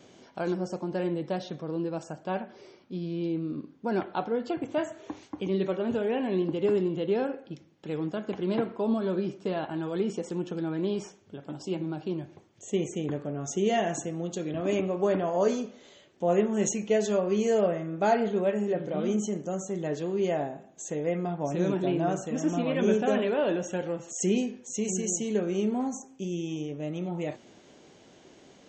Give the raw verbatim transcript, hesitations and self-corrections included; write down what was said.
Ahora nos vas a contar en detalle por dónde vas a estar. Y bueno, aprovechar que estás en el departamento de Belgrano, en el interior del interior, y preguntarte primero cómo lo viste a, a Novolisi. Hace mucho que no venís, lo conocías, me imagino. Sí, sí, lo conocía, hace mucho que no vengo. Bueno, hoy podemos decir que ha llovido en varios lugares de la uh-huh. provincia, entonces la lluvia se ve más bonita, se ve más lindo, ¿no? Se no sé si vieron, pero estaba nevado en los cerros. Sí, sí, sí, uh-huh. sí, lo vimos y venimos viajando.